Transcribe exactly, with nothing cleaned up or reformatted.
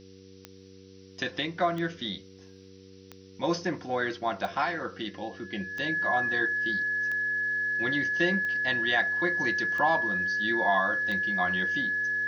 To think on your feet. Most employers want to hire people who can think on their feet. When you think and react quickly to problems, you are thinking on your feet.